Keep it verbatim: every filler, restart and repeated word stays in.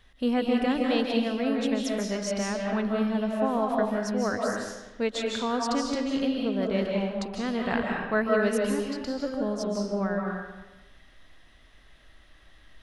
He had begun making arrangements for this step when he had a fall from his horse, which caused him to be invalided home to Canada, where he was kept till the close of the war.